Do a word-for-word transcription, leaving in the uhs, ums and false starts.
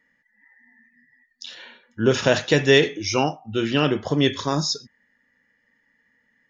Le frère cadet, Jean, devient le premier prince.